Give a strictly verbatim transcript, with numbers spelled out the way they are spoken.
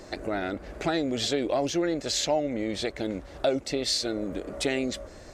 Background, playing with Zoo, I was really into soul music and Otis and James.